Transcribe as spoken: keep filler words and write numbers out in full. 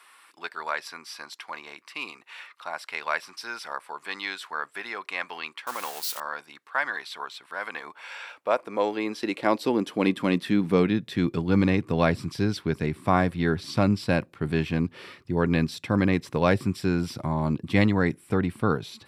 liquor license since twenty eighteen. Class K licenses are for venues where video gambling terminals are the primary source of revenue, but the Moline City Council in twenty twenty-two voted to eliminate the licenses with a five-year sunset provision. The ordinance terminates the licenses on January thirty-first.